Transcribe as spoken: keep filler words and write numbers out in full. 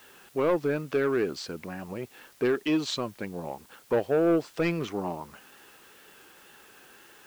"Well, then, there is," said Lamley. "There is something wrong. The whole thing's wrong."